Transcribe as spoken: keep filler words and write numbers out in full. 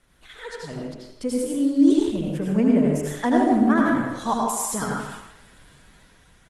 To see leaking from windows, another man of hot stuff.